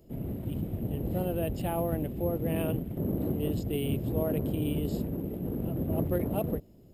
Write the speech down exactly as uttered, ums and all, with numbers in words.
In front of that tower in the foreground is the Florida Keys upper upper